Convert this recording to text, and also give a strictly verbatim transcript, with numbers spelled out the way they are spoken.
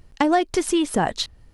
I like to see such.